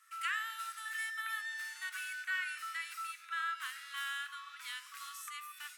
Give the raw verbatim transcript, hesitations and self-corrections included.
Kau no le manda mitad y mi mamá la doña Josefa.